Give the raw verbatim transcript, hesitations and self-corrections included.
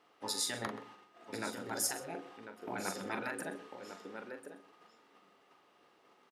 posesión en, en la primera sala, o en la primera letra, o en la primera letra.